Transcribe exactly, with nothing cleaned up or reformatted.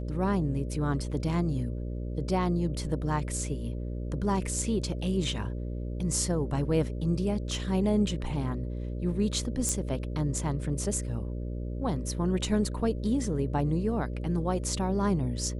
The Rhine leads you on to the Danube, the Danube to the Black Sea, the Black Sea to Asia, and so by way of India, China, and Japan, you reach the Pacific and San Francisco, whence one returns quite easily by New York and the White Star liners.